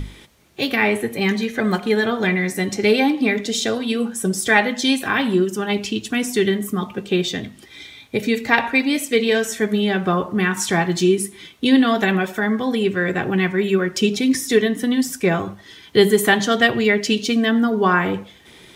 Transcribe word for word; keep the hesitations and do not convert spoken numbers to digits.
Hey guys, it's Angie from Lucky Little Learners, and today I'm here to show you some strategies I use when I teach my students multiplication. If you've caught previous videos from me about math strategies, you know that I'm a firm believer that whenever you are teaching students a new skill, it is essential that we are teaching them the why